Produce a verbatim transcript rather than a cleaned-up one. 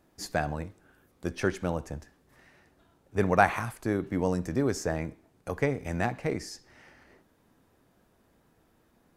family, the church militant, then what I have to be willing to do is saying, okay, in that case,